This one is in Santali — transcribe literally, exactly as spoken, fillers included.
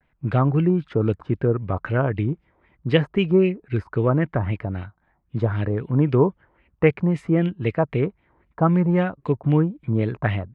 ᱜᱟᱝᱜᱩᱞᱤ ᱪᱚᱞᱚᱛ ᱪᱤᱛᱟᱹᱨ ᱵᱟᱠᱷᱨᱟ ᱟᱹᱰᱤ ᱡᱟᱹᱥᱛᱤ ᱜᱮ ᱨᱟᱹᱥᱠᱟᱹᱣᱟᱱᱮ ᱛᱟᱦᱮᱸ ᱠᱟᱱᱟ, ᱡᱟᱦᱟᱸᱨᱮ ᱩᱱᱤ ᱫᱚ ᱴᱮᱠᱱᱤᱥᱤᱭᱟᱱ ᱞᱮᱠᱟᱛᱮ ᱠᱟᱹᱢᱤ ᱨᱮᱭᱟᱜ ᱠᱩᱠᱢᱩᱭ ᱧᱮᱞ ᱛᱟᱦᱮᱸᱫ ᱾